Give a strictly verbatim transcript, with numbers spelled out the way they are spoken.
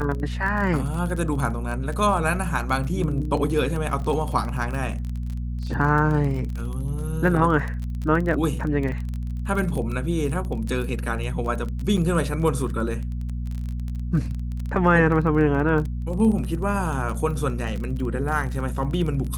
อ่าใช่อ๋อก็จะดูผ่านตรงนั้น แล้วก็ร้านอาหารบางที่มันโต๊ะเยอะใช่ไหมเอาโต๊ะมาขวางทางได้ใช่เอแล้วน้องออ่ะน้องจะทำยังไงถ้าเป็นผมนะพี่ถ้าผมเจอเหตุการณ์นี้ผมอาจจะวิ่งขึ้นไปชั้นบนสุดก่อนเลยทำไมอะทำไมทำอย่างนั้นอะเพราะพวกผมคิดว่าคนส่วนใหญ่มันอยู่ด้านล่างใช่ไหมซอมบี้มันบุก